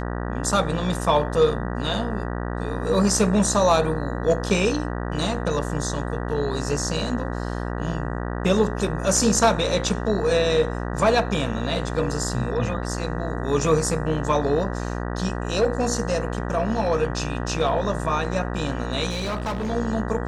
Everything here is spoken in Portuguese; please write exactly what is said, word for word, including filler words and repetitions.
sabe, não me falta, né? Eu, eu recebo um salário ok, né? Pela função que eu tô exercendo, um, pelo, assim, sabe? É tipo, é, vale a pena, né? Digamos assim. Hoje eu recebo, hoje eu recebo um valor que eu considero que para uma hora de, de aula vale a pena, né? E aí eu acabo não, não procurando